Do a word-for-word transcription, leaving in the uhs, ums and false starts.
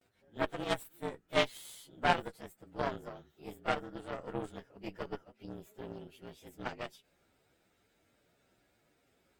Natomiast też bardzo często błądzą. Jest bardzo dużo różnych obiegowych opinii, z którymi musimy się zmagać.